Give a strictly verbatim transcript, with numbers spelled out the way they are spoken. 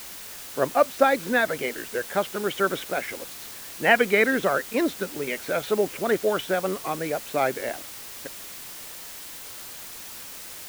From Upsides Navigators, their customer service specialists, Navigators are instantly accessible twenty-four seven on the Upside app.